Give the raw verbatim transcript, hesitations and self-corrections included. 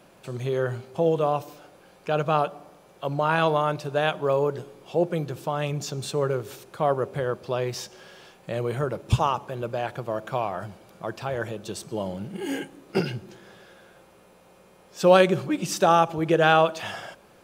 from here, pulled off, got about a mile onto that road, hoping to find some sort of car repair place, and we heard a pop in the back of our car. Our tire had just blown. So I, we stop, we get out,